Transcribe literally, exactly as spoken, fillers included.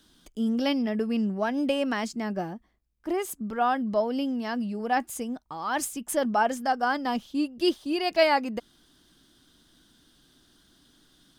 England ನಡುವಿನ್ one-day ಮ್ಯಾಚ್‌ನ್ಯಾಗ Chris broad ಬೌಲಿಂಗ್‌ನ್ಯಾಗ್ Yuvraj Singh R sixer ಬಾರಸ್ದಾಗ ನಾ ಹಿಗ್ಗಿ ಹೀರಿಕಾಯ್ ಆಗಿದ್ದೆ.